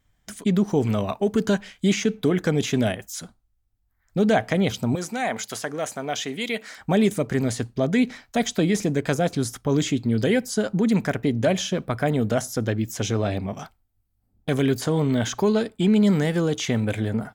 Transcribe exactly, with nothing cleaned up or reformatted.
и духовного опыта еще только начинается. Ну да, конечно, мы знаем, что согласно нашей вере молитва приносит плоды, так что если доказательств получить не удается, будем корпеть дальше, пока не удастся добиться желаемого. Эволюционная школа имени Невилла Чемберлина.